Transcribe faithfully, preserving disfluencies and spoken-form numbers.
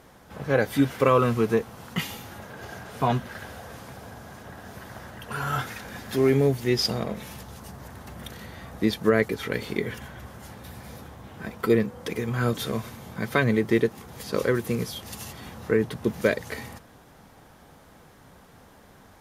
I've had a few problems with the pump. Uh, to remove this um, these brackets right here, I couldn't take them out, so I finally did it. So everything is ready to put back.